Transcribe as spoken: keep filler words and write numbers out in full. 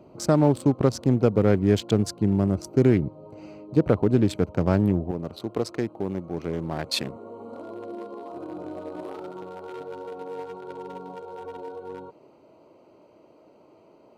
Таксама ў супрацкім дабравешчанскім манастыры, дзе праходзілі святкаванні ў гонар супрацкай іконы Божай Маці.